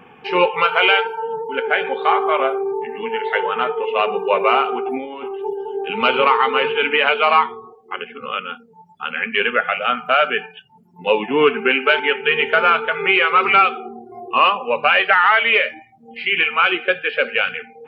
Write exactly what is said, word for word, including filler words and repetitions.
شوق مثلا يقول لك هاي مخاطرة، يجوز الحيوانات تصاب بوباء وتموت، المزرعة ما يصير بها زرع. على شنو أنا؟ أنا عندي ربح الآن ثابت موجود بالبنك يعطيني كذا كمية مبلغ ها وفائدة عالية، شيل المال يكدسه بجانب.